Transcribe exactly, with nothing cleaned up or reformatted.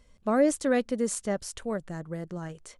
Marius directed his steps toward that red light.